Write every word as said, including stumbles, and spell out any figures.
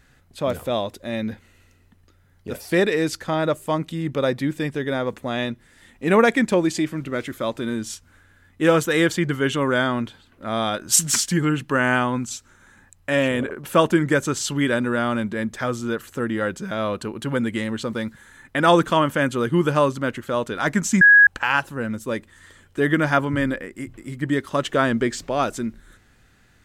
That's how no. I felt. And yes. the fit is kind of funky, but I do think they're going to have a plan. You know what I can totally see from Demetri Felton is, you know, it's the A F C divisional round, uh, Steelers, Browns, and sure. Felton gets a sweet end around and, and touses it for thirty yards out to, to win the game or something. And all the common fans are like, who the hell is Demetri Felton? I can see the path for him. It's like they're going to have him in, he, he could be a clutch guy in big spots. And